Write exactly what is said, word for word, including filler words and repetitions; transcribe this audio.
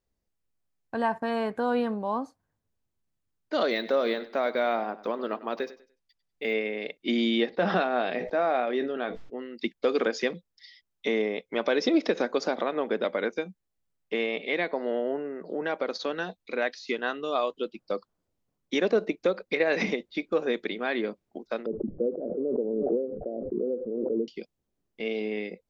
Hola Fede, ¿todo bien vos? Todo bien, todo bien. Estaba acá tomando unos mates eh, y estaba, estaba viendo una, un TikTok recién. Eh, me apareció, ¿viste esas cosas random que te aparecen? Eh, era como un- una persona reaccionando a otro TikTok. Y el otro TikTok era de chicos de primario usando TikTok haciendo como encuestas y cosas en un colegio.